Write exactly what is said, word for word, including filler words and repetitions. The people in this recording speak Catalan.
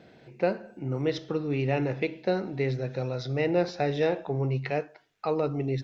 Només produiran efecte des que l'esmena s'haja comunicat a l'Administració.